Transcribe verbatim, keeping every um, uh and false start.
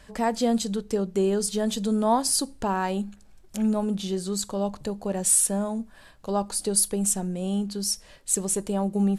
Colocar diante do teu Deus, diante do nosso Pai, em nome de Jesus, coloca o teu coração, coloca os teus pensamentos. Se você tem alguma